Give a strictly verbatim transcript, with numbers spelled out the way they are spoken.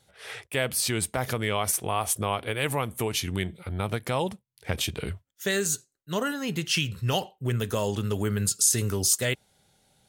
Gabs, she was back on the ice last night and everyone thought she'd win another gold. How'd she do? Fez, not only did she not win the gold in the women's single skate,